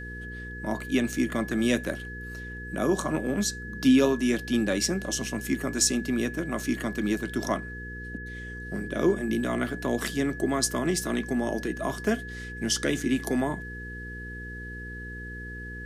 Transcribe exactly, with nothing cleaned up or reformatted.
maak een vierkante meter. Nou gaan ons deel deur tien duisend as ons van vierkante sentimeter na vierkante meter toe gaan. Onthou, indien daar in 'n getal geen komma staan nie, staan die komma altyd agter en ons skuif hierdie komma